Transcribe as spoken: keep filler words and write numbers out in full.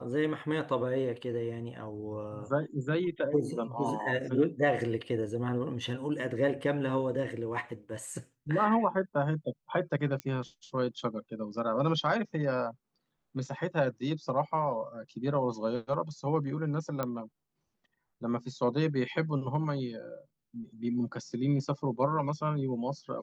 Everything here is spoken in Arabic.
زي محمية طبيعية كده يعني، او زي زي جزء تقريبا جزء اه زي. دغل كده، زي ما هنقول، مش هنقول ادغال كاملة، هو دغل واحد بس. لا هو حته حته حته كده فيها شويه شجر كده وزرع، وانا مش عارف هي مساحتها قد ايه بصراحه، كبيره ولا صغيره. بس هو بيقول الناس اللي لما لما في السعوديه بيحبوا ان هم ي... بيبقوا مكسلين يسافروا بره مثلا، يجوا مصر